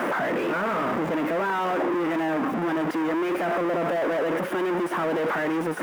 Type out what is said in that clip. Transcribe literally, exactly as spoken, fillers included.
party. Oh. You're going to go out, you're going to want to do your makeup a little bit, right? Like the fun of these holiday parties is